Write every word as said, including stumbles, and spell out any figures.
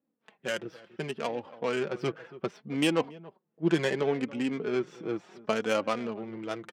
Ja, das finde ich auch, weil also, was mir noch gut in Erinnerung geblieben ist, ist bei der Wanderung im Landkreis